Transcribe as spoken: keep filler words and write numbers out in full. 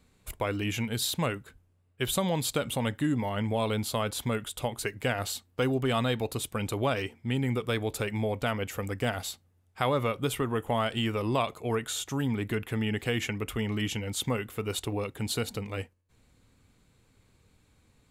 by lesion is smoke. If someone steps on a goo mine while inside smoke's toxic gas, they will be unable to sprint away, meaning that they will take more damage from the gas. However, this would require either luck or extremely good communication between lesion and smoke for this to work consistently.